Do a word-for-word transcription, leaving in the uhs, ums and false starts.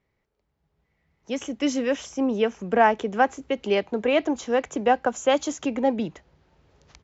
Если ты живешь в семье в браке двадцать пять лет но при этом человек тебя ко всячески гнобит